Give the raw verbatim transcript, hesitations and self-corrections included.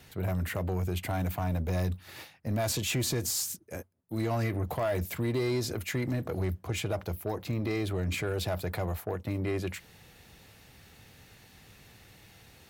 we're having trouble with is trying to find a bed. In Massachusetts, uh, we only required three days of treatment, but we've pushed it up to fourteen days, where insurers have to cover fourteen days of treatment.